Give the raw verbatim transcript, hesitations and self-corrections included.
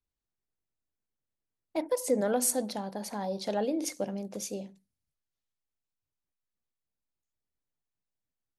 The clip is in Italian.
E forse non l'ho assaggiata, sai, cioè la Lindt sicuramente sì.